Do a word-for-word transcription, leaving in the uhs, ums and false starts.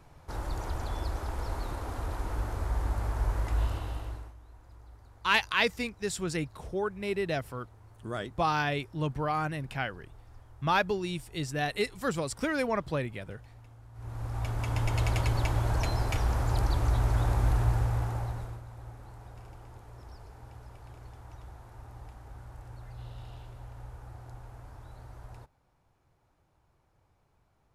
I, I think this was a coordinated effort right. by LeBron and Kyrie. My belief is that, it, first of all, it's clear they want to play together.